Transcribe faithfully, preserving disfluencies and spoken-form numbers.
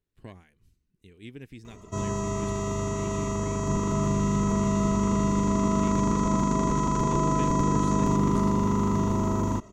prime. You know, even if he's not the player he used to be.